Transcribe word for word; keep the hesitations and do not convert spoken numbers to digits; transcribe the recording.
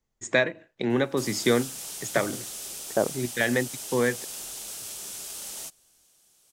estar en una posición estable. Claro. Literalmente poder